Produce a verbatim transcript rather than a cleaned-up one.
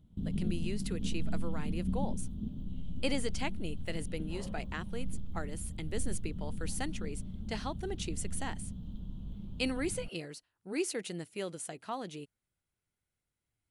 that can be used to achieve a variety of goals. It is a technique that has been used by athletes, artists, and business people for centuries to help them achieve success. In recent years, research in the field of psychology